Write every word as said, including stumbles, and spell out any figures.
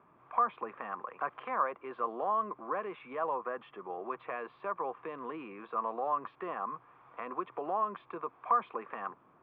Parsley family. A carrot is a long reddish-yellow vegetable which has several thin leaves on a long stem and which belongs to the parsley family.